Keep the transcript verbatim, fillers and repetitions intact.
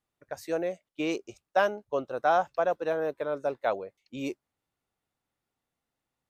embarcaciones que están contratadas para operar en el canal de Alcagüe. Y